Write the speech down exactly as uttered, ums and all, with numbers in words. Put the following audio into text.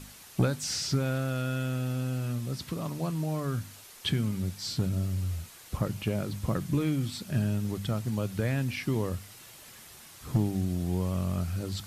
Let's uh, let's put on one more tune that's uh, part jazz, part blues, and we're talking about Dan Shure, who uh, has